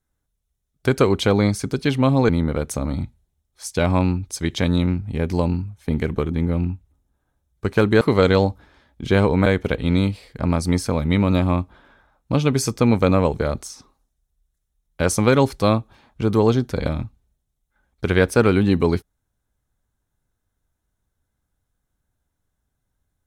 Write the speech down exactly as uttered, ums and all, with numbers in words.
Tieto účely si totiž mohol inými vecami. Vzťahom, cvičením, jedlom, fingerboardingom. Pokiaľ by Jochu veril, že jeho umerí pre iných a má zmysel aj mimo neho, možno by sa tomu venoval viac. A ja som veril v to, že dôležité je. Pre viacero ľudí boli